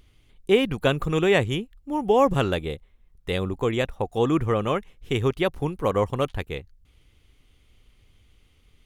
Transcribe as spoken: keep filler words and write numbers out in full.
এই দোকানখনলৈ আহি মোৰ বৰ ভাল লাগে। তেওঁলোকৰ ইয়াত সকলো ধৰণৰ শেহতীয়া ফোন প্ৰদৰ্শনত থাকে।